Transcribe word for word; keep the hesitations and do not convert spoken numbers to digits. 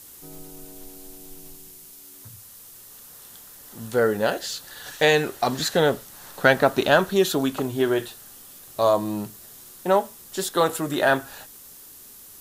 Very nice. And I'm just going to crank up the amp here so we can hear it, um, you know, just going through the amp.